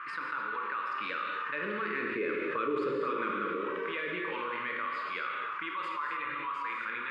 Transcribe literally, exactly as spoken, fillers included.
इसमें अपना vote cast किया। रहनुमा एम के एम फारूक सत्तार ने अपना vote P I B colony में कास्ट किया। पीपल्स पार्टी रहनुमा सईद हनी ने